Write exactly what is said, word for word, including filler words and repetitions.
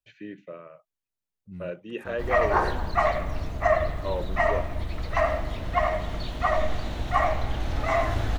فيه. ف... فدي حاجه اه بالظبط.